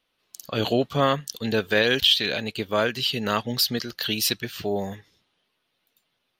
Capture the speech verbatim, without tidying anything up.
Europa und der Welt steht eine gewaltige Nahrungsmittelkrise bevor.